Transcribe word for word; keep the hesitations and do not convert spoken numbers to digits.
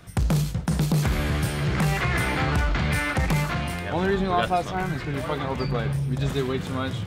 The only reason we lost last time is because we fucking overplayed. We just did way too much.